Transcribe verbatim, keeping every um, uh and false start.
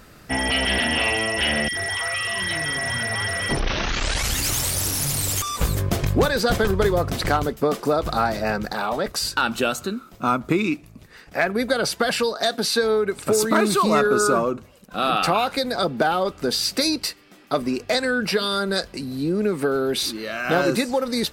What is up, everybody? Welcome to Comic Book Club. I am Alex. I'm Justin. I'm Pete. And we've got a special episode for you here. A special episode? Uh. Talking about the state of the Energon universe. Yes. Now, we did one of these